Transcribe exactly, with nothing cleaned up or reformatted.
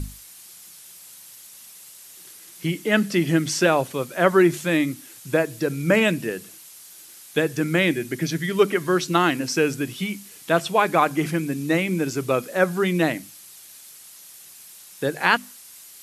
He emptied himself of everything that demanded, that demanded. Because if you look at verse nine, it says that he, that's why God gave him the name that is above every name. That at